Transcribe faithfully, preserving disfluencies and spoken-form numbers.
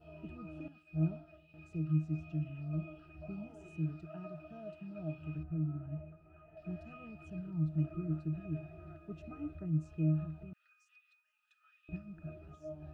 It would therefore, said Missus General, be necessary to add a third more to the premium, whatever its amount may prove to be, which my friends here have been asked to make to my bankers.